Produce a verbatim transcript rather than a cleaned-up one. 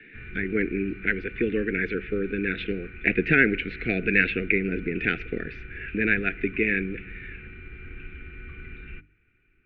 I went and I was a field organizer for the national, at the time, which was called the National Gay and Lesbian Task Force. Then I left again